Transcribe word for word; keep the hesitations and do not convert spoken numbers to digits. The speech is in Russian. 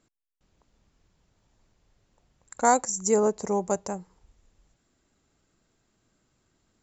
как сделать робота